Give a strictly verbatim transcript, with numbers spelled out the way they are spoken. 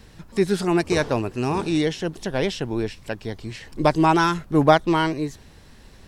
Ty tu są jaki atomek, no i jeszcze, czekaj, jeszcze był jeszcze taki jakiś Batmana, był Batman i